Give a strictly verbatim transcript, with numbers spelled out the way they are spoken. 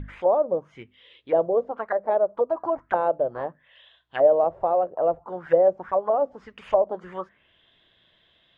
performance e a moça tá com a cara toda cortada, né? Aí ela fala, ela conversa, fala, nossa, sinto falta de você.